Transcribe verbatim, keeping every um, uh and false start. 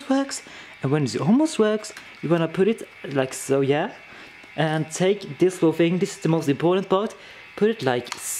works, and when it almost works, you're gonna put it like so, yeah, and take this little thing, this is the most important part, put it like